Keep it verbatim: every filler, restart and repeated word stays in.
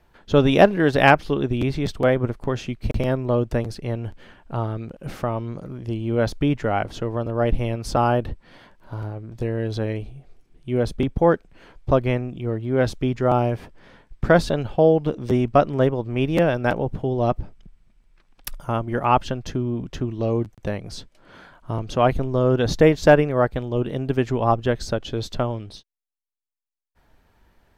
So the editor is absolutely the easiest way, but of course you can load things in um, from the U S B drive. So over on the right hand side, um, there is a U S B port. Plug in your U S B drive, press and hold the button labeled media, and that will pull up um, your option to, to load things. Um, so I can load a stage setting, or I can load individual objects such as tones.